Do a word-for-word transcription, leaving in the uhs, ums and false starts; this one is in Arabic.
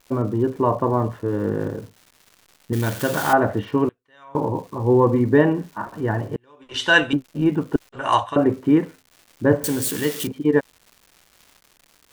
لما بيطلع طبعًا في لمرتبة أعلى في الشغل بتاعه هو بيبان يعني اللي هو بيشتغل بإيده بطريقة أقل كتير، بس مسؤوليات كتيرة